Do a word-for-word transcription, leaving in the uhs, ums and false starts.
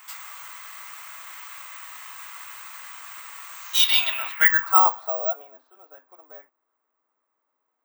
eating in those bigger tubs, so I mean, as soon as I put them back